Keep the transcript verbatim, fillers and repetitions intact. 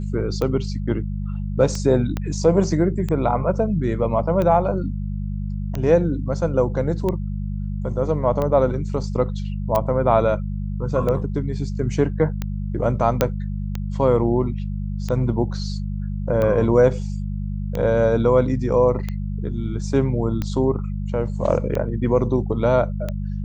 في سايبر سيكيورتي. بس السايبر سيكيورتي في عامة بيبقى معتمد على اللي هي مثلا لو كان نتورك، فانت مثلا معتمد على الانفراستراكشر، معتمد على مثلا لو انت بتبني سيستم شركة يبقى انت عندك فاير وول، ساند بوكس، آه الواف، آه اللي هو الاي دي ار، السيم والسور، مش عارف يعني، دي برضو كلها